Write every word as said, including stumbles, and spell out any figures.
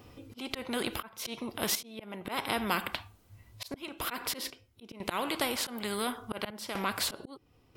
lige dykke ned i praktikken og sige, jamen hvad er magt? Sådan helt praktisk i din dagligdag som leder, hvordan ser magt så ud?